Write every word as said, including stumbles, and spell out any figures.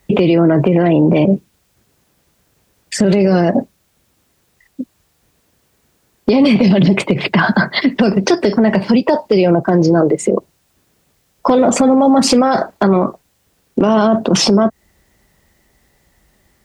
いてるようなデザインで、それが屋根ではなくて蓋ちょっとなんか反り立ってるような感じなんですよ。このそのまましまあのわーっとしまっ